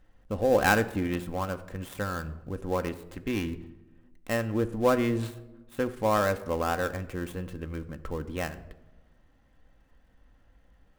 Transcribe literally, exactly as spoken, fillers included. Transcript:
The whole attitude is one of concern with what is to be, and with what is, so far as the latter enters into the movement toward the end.